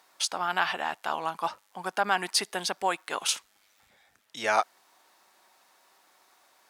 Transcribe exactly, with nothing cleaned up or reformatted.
vähän nähdä, että ollaanko, onko tämä nyt sitten se poikkeus. Ja